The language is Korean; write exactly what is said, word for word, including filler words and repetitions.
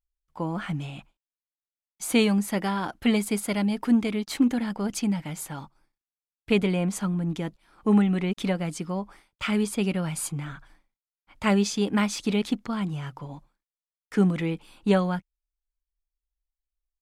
고 하매 세 용사가 블레셋 사람의 군대를 충돌하고 지나가서 베들레헴 성문 곁 우물물을 길어 가지고 다윗에게로 왔으나 다윗이 마시기를 기뻐 아니하고 그 물을 여호와